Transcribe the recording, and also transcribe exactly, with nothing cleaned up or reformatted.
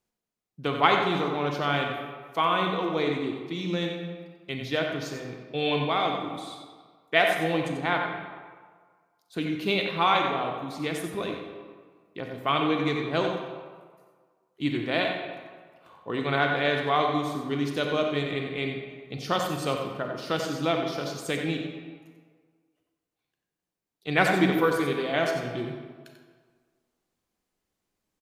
the Vikings are going to try and find a way to get Thielen and Jefferson on Wild Goose. That's going to happen. So you can't hide Wild Goose. He has to play. You have to find a way to give him help. Either that, or you're going to have to ask Wild Goose to really step up and, and, and, and trust himself with coverage, trust his leverage, trust his technique. And that's going to be the first thing that they ask him to do.